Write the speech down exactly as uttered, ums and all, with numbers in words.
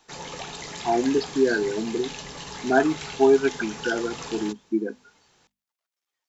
Aún vestida de hombre, Maris fue reclutada por los piratas.